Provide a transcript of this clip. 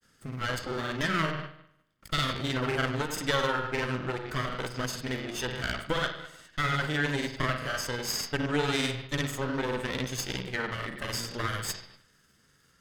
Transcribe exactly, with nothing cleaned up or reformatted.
from high school on now, um, you know, we haven't lived together, we haven't really caught up as much as maybe we should have. But uh, hearing these podcasts has been really informative and interesting to hear about your guys' lives.